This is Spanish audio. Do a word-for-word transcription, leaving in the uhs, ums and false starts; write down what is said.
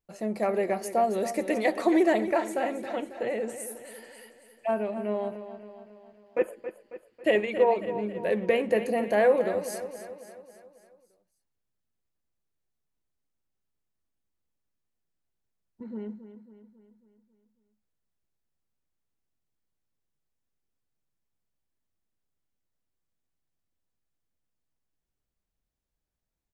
que habré gastado. Es que tenía comida en casa, entonces, claro, no. Pues, te digo mm, veinte, treinta euros. Ujú.